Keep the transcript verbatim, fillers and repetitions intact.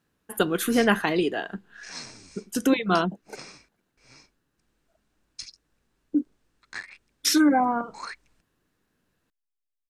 怎么出现在海里的？这对吗？是啊，